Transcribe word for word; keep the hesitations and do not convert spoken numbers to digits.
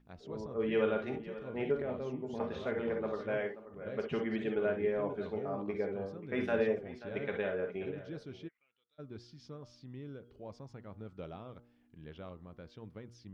À तो ये वाला थी। नहीं तो क्या होता है उनको बहुत स्ट्रगल करना पड़ता है, बच्चों की भी ज़िम्मेदारी है, ऑफ़िस में काम भी करना है, कई सारे दिक्कतें आ जाती हैं। budget se chiffre à un total de six cent six mille trois cent cinquante-neuf dollars, une légère augmentation de vingt-six